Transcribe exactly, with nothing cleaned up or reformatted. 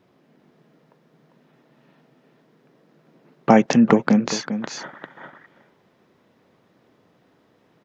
Python tokens